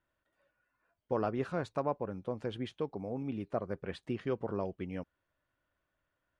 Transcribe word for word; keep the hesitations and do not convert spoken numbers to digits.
Polavieja estaba por entonces visto como un militar de prestigio por la opinión.